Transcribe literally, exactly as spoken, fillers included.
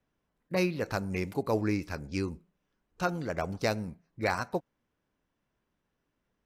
Đây là thần niệm của Câu Ly thần dương. Thân là động chân, gã có